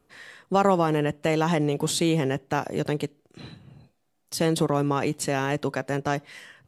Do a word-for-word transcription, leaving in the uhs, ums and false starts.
varovainen, ettei lähde niin kuin siihen, että jotenkin sensuroimaan itseään etukäteen tai